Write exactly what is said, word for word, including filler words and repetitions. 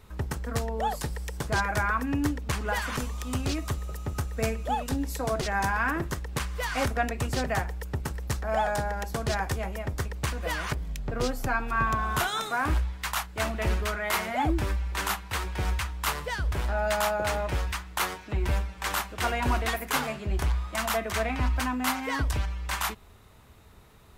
terus garam, gula sedikit, baking soda, eh bukan baking soda, uh, soda, ya ya baking soda ya. Terus sama apa yang udah digoreng, uh, nih, tuh kalau yang model kecil kayak gini, yang udah digoreng apa namanya?